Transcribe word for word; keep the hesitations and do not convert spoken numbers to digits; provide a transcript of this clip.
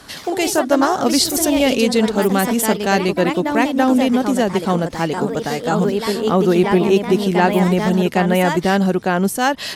उनकै शब्दमा अविश्वसनीय एजेन्टहरूमाथि सरकारले गरेको क्र्याकडाउनले नतिजा देखाउन थालेको बताएका हुन्। आउँदो अप्रिल एकदेखि लागू हुने भनिएका नयाँ विधानहरूका अनुसार